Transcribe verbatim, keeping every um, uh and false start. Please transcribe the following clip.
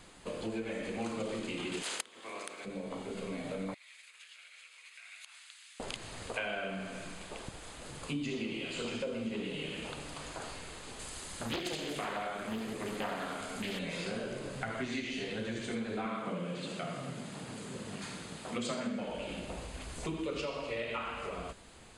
ovviamente molto appetibili in questo momento. Eh, ingegneria, società di ingegneria. Dieci anni fa la metropolitana milanese acquisisce la gestione dell'acqua della città. Lo sanno in pochi. Tutto ciò che è acqua